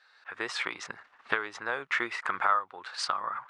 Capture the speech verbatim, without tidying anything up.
For this reason, there is no truth comparable to sorrow.